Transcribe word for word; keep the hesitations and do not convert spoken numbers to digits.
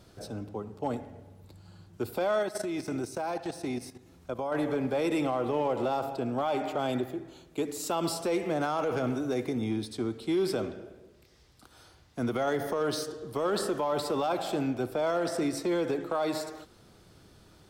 That's an important point. The Pharisees and the Sadducees have already been baiting our Lord left and right, trying to get some statement out of him that they can use to accuse him. In the very first verse of our selection, the Pharisees hear that Christ